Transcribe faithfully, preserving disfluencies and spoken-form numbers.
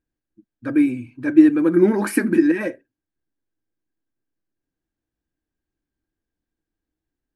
ده بي ده بيبقى مجنون اقسم بالله.